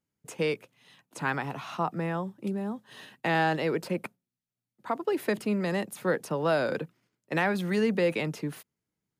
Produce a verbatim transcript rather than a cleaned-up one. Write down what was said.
take time. I had a Hotmail email, and it would take probably fifteen minutes for it to load. And I was really big into